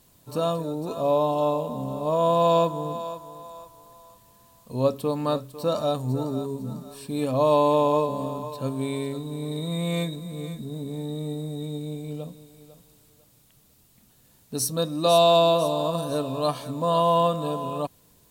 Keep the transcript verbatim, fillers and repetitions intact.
توآب وتمتعه فيها طويلا. بسم الله الرحمن الرحيم.